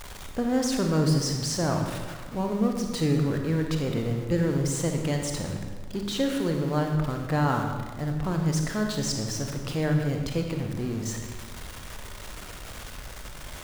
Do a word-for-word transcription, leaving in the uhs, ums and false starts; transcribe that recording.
But as for Moses himself, while the multitude were irritated and bitterly set against him, he cheerfully relied upon God and upon his consciousness of the care he had taken of these.